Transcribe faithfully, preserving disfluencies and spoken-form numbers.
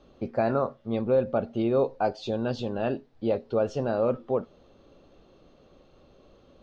Mexicano, miembro del Partido Acción Nacional y actual senador por